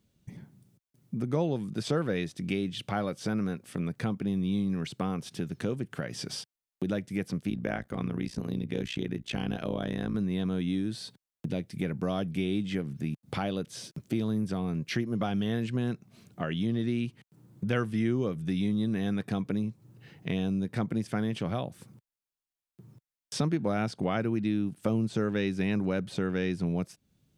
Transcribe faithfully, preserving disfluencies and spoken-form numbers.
The goal of the survey is to gauge pilot sentiment from the company and the union response to the COVID crisis. We'd like to get some feedback on the recently negotiated China O I M and the M O Us. We'd like to get a broad gauge of the pilots' feelings on treatment by management, our unity, their view of the union and the company, and the company's financial health. Some people ask, why do we do phone surveys and web surveys, and what's